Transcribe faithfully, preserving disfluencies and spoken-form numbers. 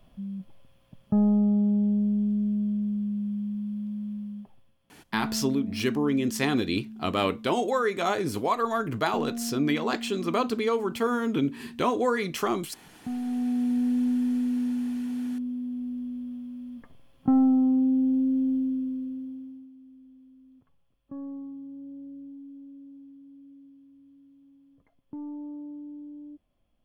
Absolute gibbering insanity about, don't worry guys, watermarked ballots and the election's about to be overturned, and don't worry, Trump's...